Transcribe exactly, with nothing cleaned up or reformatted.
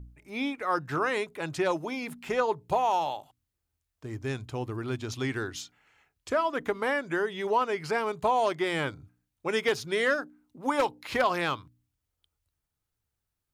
eat or drink until we've killed Paul." They then told the religious leaders, "Tell the commander you want to examine Paul again. When he gets near, we'll kill him."